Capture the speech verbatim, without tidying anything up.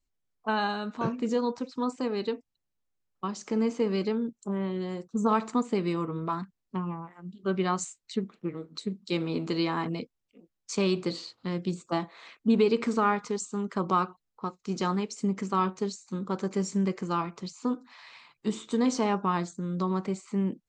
Ee, patlıcan oturtma severim. Başka ne severim? Ee, kızartma seviyorum ben. Ee, bu da biraz Türk Türk yemeğidir yani. Şeydir e, bizde. Biberi kızartırsın, kabak, patlıcan hepsini kızartırsın, patatesini de kızartırsın. Üstüne şey yaparsın, domatesin